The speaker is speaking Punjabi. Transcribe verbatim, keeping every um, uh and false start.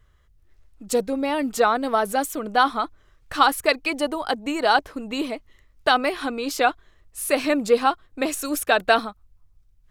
ਜਦੋਂ ਮੈਂ ਅਣਜਾਣ ਆਵਾਜ਼ਾਂ ਸੁਣਦਾ ਹਾਂ, ਖ਼ਾਸ ਕਰਕੇ ਜਦੋਂ ਅੱਧੀ ਰਾਤ ਹੁੰਦੀ ਹੈ, ਤਾਂ ਮੈਂ ਹਮੇਸ਼ਾ ਸਹਿਮ ਜਿਹਾ ਮਹਿਸੂਸ ਕਰਦਾ ਹਾਂ।